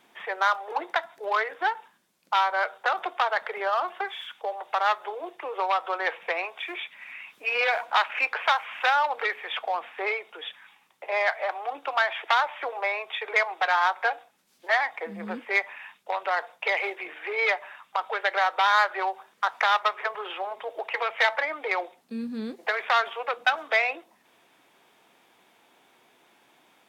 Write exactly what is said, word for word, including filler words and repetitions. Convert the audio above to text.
ensinar muita coisa, para, tanto para crianças como para adultos ou adolescentes, e a fixação desses conceitos é, é muito mais facilmente lembrada, né? Quer dizer, uhum. você, quando a, quer reviver uma coisa agradável, acaba vendo junto o que você aprendeu. Uhum. Então, isso ajuda também